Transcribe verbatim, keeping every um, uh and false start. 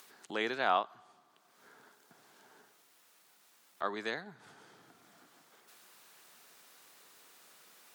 laid it out. Are we there?